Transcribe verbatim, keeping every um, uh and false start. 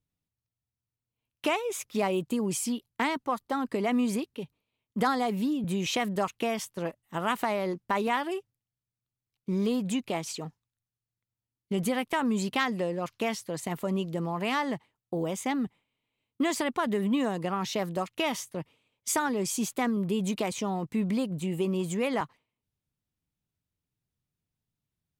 Qu'est-ce qui a été aussi important que la musique dans la vie du chef d'orchestre Rafael Payare? L'éducation. Le directeur musical de l'Orchestre symphonique de Montréal, O S M, ne serait pas devenu un grand chef d'orchestre sans le système d'éducation publique du Venezuela.